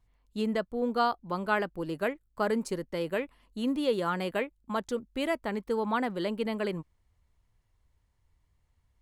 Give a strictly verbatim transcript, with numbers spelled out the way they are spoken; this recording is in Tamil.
இந்தப் பூங்கா வங்காளப் புலிகள், கருஞ்சிறுத்தைகள், இந்திய யானைகள் மற்றும் பிற தனித்துவமான விலங்கினங்களின்